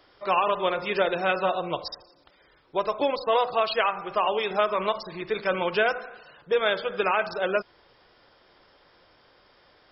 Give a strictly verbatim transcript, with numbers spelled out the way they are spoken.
كعرض ونتيجة لهذا النقص. وتقوم الصلاة خاشعة بتعويض هذا النقص في تلك الموجات بما يسد العجز الذي